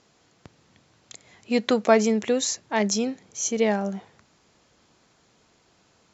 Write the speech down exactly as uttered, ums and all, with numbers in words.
ютуб один плюс один сериалы